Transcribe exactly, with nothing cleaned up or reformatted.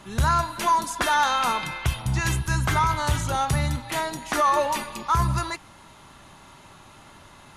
Love won't stop, just as long as I'm in control. I'm the